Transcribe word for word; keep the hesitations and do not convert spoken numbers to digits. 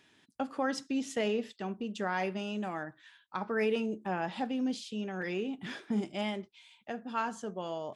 Of course, be safe. Don't be driving or operating uh, heavy machinery. And if possible,